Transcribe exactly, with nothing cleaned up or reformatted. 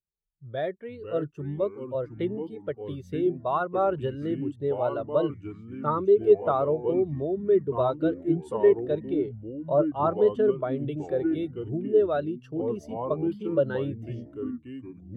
Battery और चुंबक और टिन की पट्टी से बार बार जलने बुझने वाला बल्ब तांबे के तारों को मोम में डुबाकर इंसुलेट करके और आर्मेचर बाइंडिंग करके घूमने वाली छोटी सी पंखी बनाई थी।